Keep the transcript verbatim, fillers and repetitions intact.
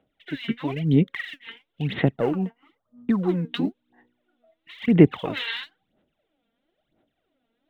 ceci pour Linux, Windows, Ubuntu, C D Prof.